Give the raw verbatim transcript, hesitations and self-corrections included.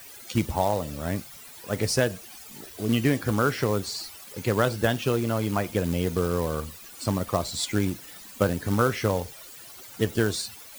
keep hauling, right? Like I said, when you're doing commercial, it's like a residential, you know, you might get a neighbor or someone across the street. But in commercial, if there's